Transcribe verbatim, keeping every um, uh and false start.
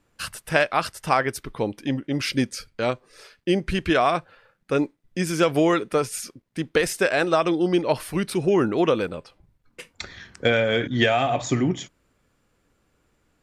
acht, acht Targets bekommt im, im Schnitt, ja, in P P R, dann ist es ja wohl das, die beste Einladung, um ihn auch früh zu holen, oder Lennart? Äh, ja, absolut.